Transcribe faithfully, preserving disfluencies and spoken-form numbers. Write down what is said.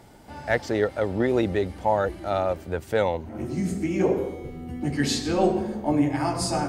Actually, a really big part of the film. If you feel like you're still on the outside